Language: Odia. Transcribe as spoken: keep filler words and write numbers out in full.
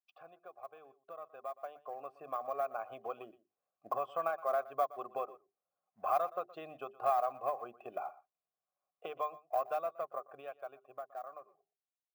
ଆନୁଷ୍ଠାନିକ ଭାବେ ଉତ୍ତର ଦେବା ପାଇଁ କୌଣସି ମାମଲା ନାହିଁ ବୋଲି ଘୋଷଣା କରାଯିବା ପୂର୍ବରୁ ଭାରତ ଚୀନ ଯୁଦ୍ଧ ଆରମ୍ଭ ହୋଇଥିଲା ଏବଂ ଅଦାଲତ ପ୍ରକ୍ରିୟା ଚାଲିଥିବା କାରଣରୁ